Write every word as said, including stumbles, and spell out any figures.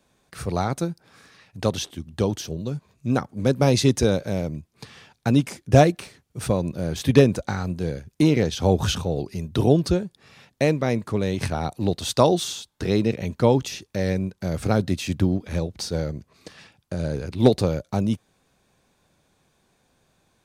verlaten. Dat is natuurlijk doodzonde. Nou, met mij zitten uh, Aniek Dijk, van uh, student aan de Eres Hogeschool in Dronten. En mijn collega Lotte Stals, trainer en coach. En uh, vanuit Didgeridoo helpt uh, uh, Lotte Aniek